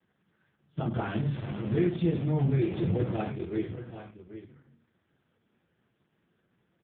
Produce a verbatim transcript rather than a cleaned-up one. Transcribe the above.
Sometimes there's just no way to look like the river.